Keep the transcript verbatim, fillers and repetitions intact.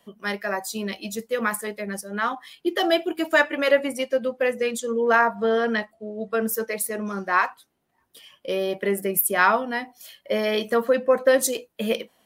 América Latina e de ter uma ação internacional, e também porque foi a primeira visita do presidente Lula à Havana, Cuba, no seu terceiro mandato é, presidencial, né? É, então foi importante